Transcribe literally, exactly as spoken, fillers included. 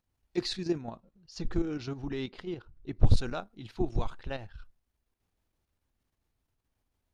Excusez-moi, c'est que je voulais écrire, et pour cela il faut voir clair.